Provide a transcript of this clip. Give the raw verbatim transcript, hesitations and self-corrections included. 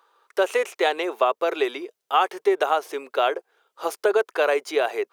तसेच त्याने वापरलेली आठ ते दहा सिम कार्ड हस्तगत करायची आहेत.